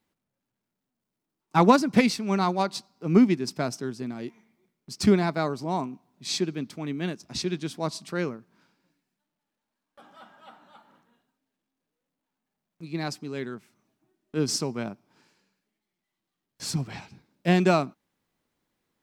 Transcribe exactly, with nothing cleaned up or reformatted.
I wasn't patient when I watched a movie this past Thursday night. It was two and a half hours long. It should have been twenty minutes. I should have just watched the trailer. You can ask me later if it was so bad. So bad. And uh,